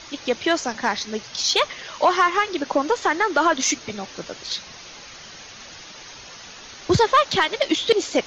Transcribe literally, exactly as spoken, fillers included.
yapıyorsan karşındaki kişiye, o herhangi bir konuda senden daha düşük bir noktadadır. Bu sefer kendini üstün hisset